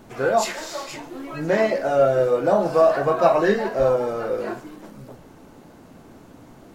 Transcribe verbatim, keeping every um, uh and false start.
tout à l'heure. Mais euh, là, on va, on va parler euh,